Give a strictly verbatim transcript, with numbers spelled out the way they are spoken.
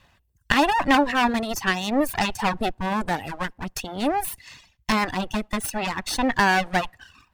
I don't know how many times I tell people that I work with teens, and I get this reaction of like,